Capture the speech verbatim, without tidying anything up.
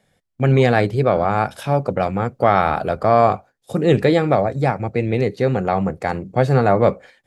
มันมีอะไรที่แบบว่าเข้ากับเรามากกว่าแล้วก็คนอื่นก็ยังแบบว่าอยากมาเป็นเมเนเจอร์เหมือนเราเหมือนกันเพราะฉะนั้นแล้วแบบ